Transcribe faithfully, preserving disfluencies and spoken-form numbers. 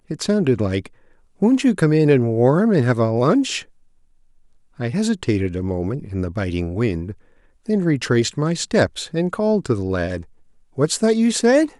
It sounded like, "Won't you come in and warm and have a lunch?" I hesitated a moment in the biting wind, then retraced my steps and called to the lad, "What's that you said?"